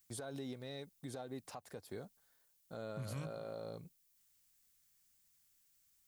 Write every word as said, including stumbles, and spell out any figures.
güzel de yemeğe güzel bir tat katıyor. Ee, hı hı.